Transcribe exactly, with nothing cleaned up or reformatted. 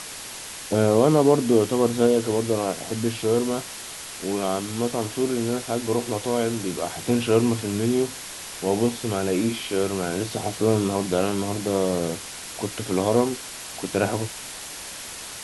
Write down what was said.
أه وانا برضو يعتبر زيك برضو، انا بحب الشاورما. وعن مطعم سوري ان انا ساعات بروح مطاعم بيبقى حاطين شاورما في المنيو، وابص ما الاقيش شاورما. يعني لسه حصلنا النهارده، انا النهارده كنت في الهرم، كنت رايح